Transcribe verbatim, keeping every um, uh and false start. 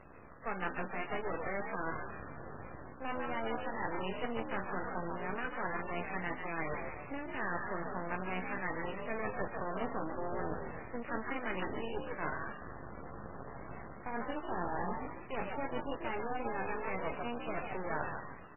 ก่อนนำไปใช้ประโยชน์ได้ค่ะลำไยขนาดเล็กจะมีสัดส่วนของเนื้อมากกว่าลำไยขนาดใหญ่เนื่องจากผลของลำไยขนาดเล็กเจริญเติบโตไม่สมบูรณ์จึงทำให้เมล็ดรีบค่ะตอนที่สองเปรียบเทียบวิธีการย่อยเนื้อลำไยแบบแห้งแก่เปลือก